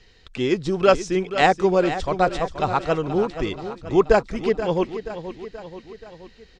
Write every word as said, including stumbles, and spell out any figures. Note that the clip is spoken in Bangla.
কে যুবরাজ সিং এক ওভারে ছটা ছক্কা হাঁকানোর মুহূর্তে গোটা ক্রিকেট মহল